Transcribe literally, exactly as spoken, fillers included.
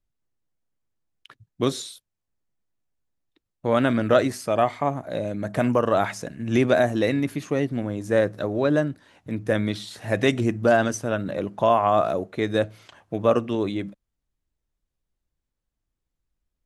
بص، هو انا من رايي الصراحه آه، مكان بره احسن. ليه بقى؟ لان في شويه مميزات. اولا، انت مش هتجهد بقى مثلا القاعه او كده، وبرضه يبقى